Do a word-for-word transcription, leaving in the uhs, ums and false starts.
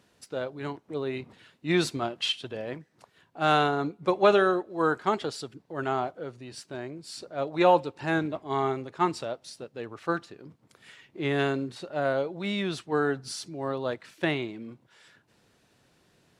that we don't really use much today. Um, but whether we're conscious of or not of these things, uh, we all depend on the concepts that they refer to. And uh, we use words more like fame,